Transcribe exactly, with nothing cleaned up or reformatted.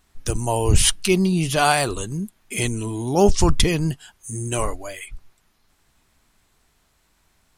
the most skinniest island in Lofoten, Norway.